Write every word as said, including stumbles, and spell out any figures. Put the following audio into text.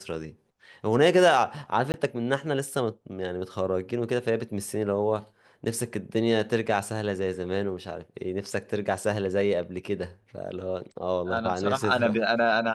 الفترة دي. اغنية كده ع- عارف انك من احنا لسه مت... يعني متخرجين وكده، فهي بتمسني اللي هو نفسك الدنيا ترجع سهلة زي زمان ومش عارف ايه، نفسك ترجع سهلة زي قبل كده، فاللي هو اه والله انا فعلا نفسي بصراحه انا ب... تروح. انا انا